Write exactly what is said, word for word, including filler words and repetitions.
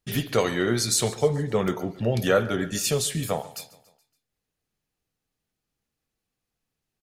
Victorieuses sont promues dans le groupe mondial de l'édition suivante.